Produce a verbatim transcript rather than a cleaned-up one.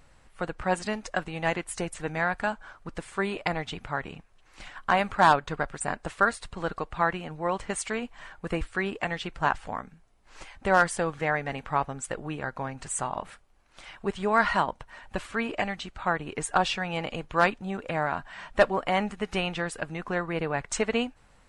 for the President of the United States of America with the Free Energy Party. I am proud to represent the first political party in world history with a free energy platform. There are so very many problems that we are going to solve. With your help, the Free Energy Party is ushering in a bright new era that will end the dangers of nuclear radioactivity,